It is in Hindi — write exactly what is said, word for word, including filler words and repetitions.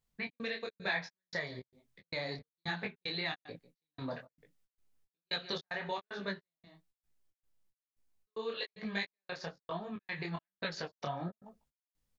नहीं मेरे को बैट्समैन चाहिए, ठीक है, यहाँ पे खेले आगे नंबर पे, अब तो सारे बॉलर्स बचे हैं, तो लेकिन मैं क्या कर सकता हूँ, मैं डिमांड कर सकता हूँ